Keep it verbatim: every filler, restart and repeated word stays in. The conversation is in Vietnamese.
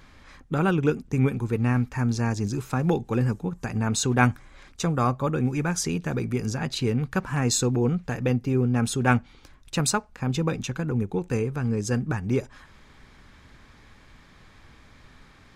Đó là lực lượng tình nguyện của Việt Nam tham gia gìn giữ phái bộ của Liên Hợp Quốc tại Nam Sudan, trong đó có đội ngũ y bác sĩ tại Bệnh viện Dã chiến cấp hai số bốn tại Bentiu, Nam Sudan, chăm sóc, khám chữa bệnh cho các đồng nghiệp quốc tế và người dân bản địa